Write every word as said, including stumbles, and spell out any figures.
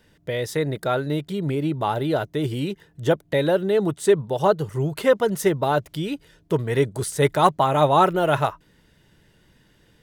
पैसे निकालने की मेरी बारी आते ही जब टेलर ने मुझसे बहुत रूखेपन से बात की तो मेरे गुस्से का पारावार न रहा।